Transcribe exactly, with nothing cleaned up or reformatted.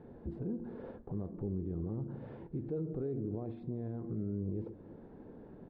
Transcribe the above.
ponad pół miliona i ten projekt właśnie jest